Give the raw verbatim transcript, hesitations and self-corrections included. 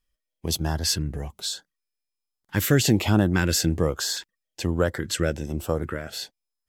was Madison Brooks. I first encountered Madison Brooks through records rather than photographs.